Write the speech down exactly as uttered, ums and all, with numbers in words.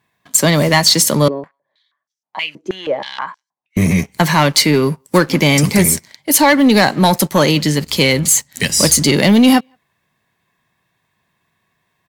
So anyway, that's just a little idea mm-hmm. of how to work it in, because okay. it's hard when you got multiple ages of kids yes. what to do. And when you have